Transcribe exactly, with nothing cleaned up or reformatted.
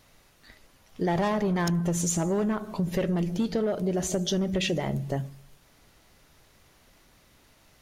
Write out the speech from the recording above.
La Rari Nantes Savona conferma il titolo della stagione precedente.